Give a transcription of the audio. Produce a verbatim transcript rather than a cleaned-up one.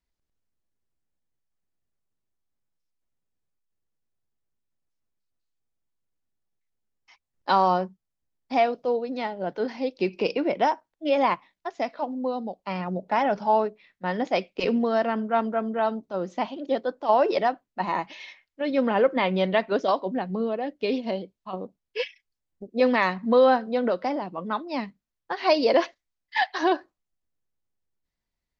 Ờ, theo tôi nha là tôi thấy kiểu kiểu vậy đó, nghĩa là nó sẽ không mưa một ào một cái rồi thôi, mà nó sẽ kiểu mưa răm răm răm răm từ sáng cho tới tối vậy đó bà. Nói chung là lúc nào nhìn ra cửa sổ cũng là mưa đó kiểu vậy. Ừ. Nhưng mà mưa nhưng được cái là vẫn nóng nha, nó hay vậy đó.